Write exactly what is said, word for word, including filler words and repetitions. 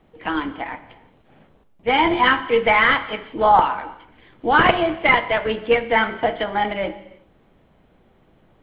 contact. Then after that, it's logged. Why is that that we give them such a limited